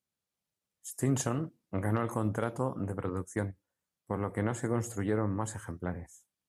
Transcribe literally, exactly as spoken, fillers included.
Stinson ganó el contrato de producción, por lo que no se construyeron más ejemplares.